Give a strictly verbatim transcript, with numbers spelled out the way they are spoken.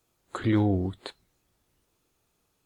klút